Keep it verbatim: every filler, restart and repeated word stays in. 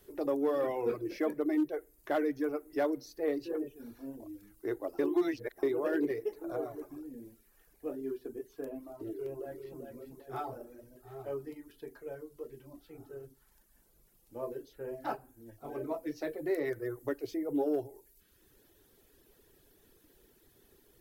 to the world and shoved them into carriages at Youth Station. It was illusionary, weren't it? Uh, well, they used to bit same after the election, election to, uh, uh, how they used to crowd, but they don't seem to. Well, it's. Uh, ah, yeah. And what they said today, they were to see them all.